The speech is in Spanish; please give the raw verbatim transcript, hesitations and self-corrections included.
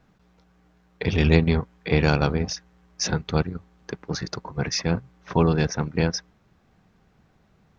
El Helenio era a la vez santuario, depósito comercial, foro de asambleas.